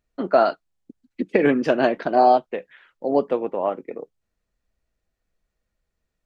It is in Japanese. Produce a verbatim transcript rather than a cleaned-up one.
なんか、出てるんじゃないかなって思ったことはあるけど。